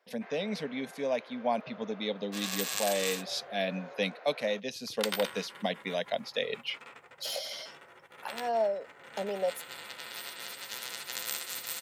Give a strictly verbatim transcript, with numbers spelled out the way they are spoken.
different things, or do you feel like you want people to be able to read your plays and think, okay, this is sort of what this might be like on stage? Uh, I mean, that's